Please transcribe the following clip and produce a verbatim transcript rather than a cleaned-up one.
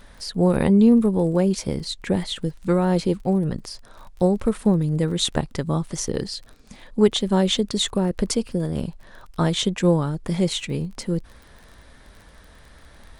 were innumerable waiters dressed with variety of ornaments, all performing their respective offices, which if I should describe particularly, I should draw out the history to it.